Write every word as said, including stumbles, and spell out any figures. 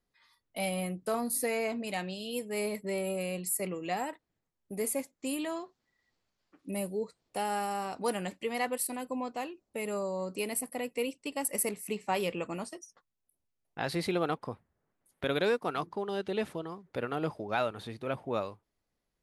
Entonces, mira, a mí desde el celular, de ese estilo, me gusta, bueno, no es primera persona como tal, pero tiene esas características, es el Free Fire, ¿lo conoces? Ah, sí, sí lo conozco. Pero creo que conozco uno de teléfono, pero no lo he jugado. No sé si tú lo has jugado.